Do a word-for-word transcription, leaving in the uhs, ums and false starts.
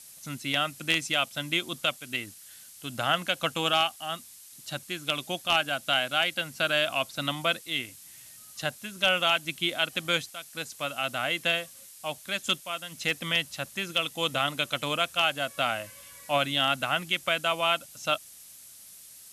Option C Andhra Pradesh या option D Uttar Pradesh. तो धान का कटोरा छत्तीसगढ़ को कहा जाता है। राइट आंसर है ऑप्शन नंबर ए। छत्तीसगढ़ राज्य की अर्थव्यवस्था कृषि पर आधारित है और कृषि उत्पादन क्षेत्र में छत्तीसगढ़ को धान का कटोरा कहा जाता है और यहाँ धान की पैदावार